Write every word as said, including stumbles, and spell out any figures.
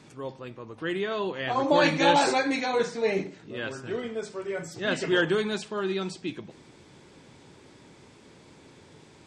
Role-Playing Public Radio. And oh my god, this. Let me go to sleep! Yes, we're doing this for the unspeakable. Yes, we are doing this for the unspeakable.